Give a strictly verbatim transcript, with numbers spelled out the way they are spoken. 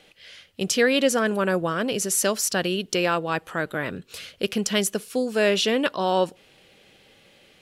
Interior Design one oh one is a self-study D I Y program. It contains the full version of